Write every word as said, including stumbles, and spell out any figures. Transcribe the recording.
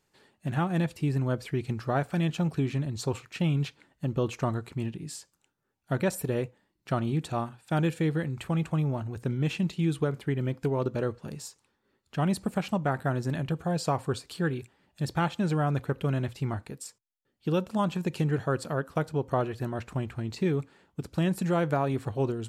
and how N F Ts and Web three can drive financial inclusion and social change and build stronger communities. Our guest today, Johnny Utah, founded Favorite in twenty twenty-one with the mission to use Web three to make the world a better place. Johnny's professional background is in enterprise software security, and his passion is around the crypto and N F T markets. He led the launch of the Kindred Hearts Art Collectible project in March twenty twenty-two, with plans to drive value for holders